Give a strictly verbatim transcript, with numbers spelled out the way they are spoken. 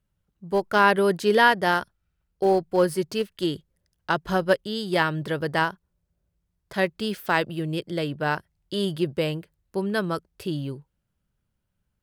ꯕꯣꯀꯥꯔꯣ ꯖꯤꯂꯥꯗ ꯑꯣ ꯄꯣꯖꯤꯇꯤꯚꯒꯤ ꯑꯐꯕ ꯏ ꯌꯥꯝꯗ꯭ꯔꯕꯗ ꯊꯔꯇꯤ ꯐꯥꯏꯚ ꯌꯨꯅꯤꯠ ꯂꯩꯕ ꯏꯒꯤ ꯕꯦꯡꯛ ꯄꯨꯝꯅꯃꯛ ꯊꯤꯌꯨ꯫